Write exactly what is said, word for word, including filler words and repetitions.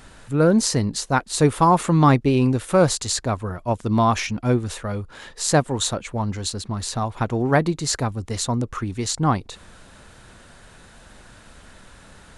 I've learned since that, so far from my being the first discoverer of the Martian overthrow, several such wanderers as myself had already discovered this on the previous night.